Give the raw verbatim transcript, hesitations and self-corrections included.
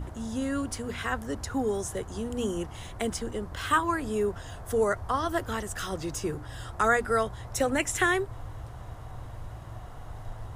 you to have the tools that you need and to empower you for all that God has called you to. All right, girl, till next time.